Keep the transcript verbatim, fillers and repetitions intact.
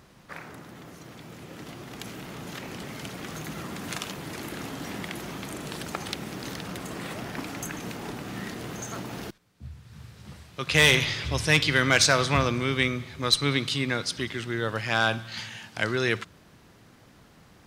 Okay, well, thank you very much. That was one of the moving, most moving keynote speakers we've ever had. I really appreciate